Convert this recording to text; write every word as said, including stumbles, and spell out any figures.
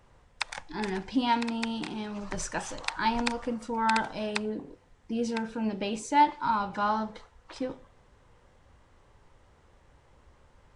I don't know, P M me and we'll discuss it. I am looking for a, these are from the base set, uh, Volcule.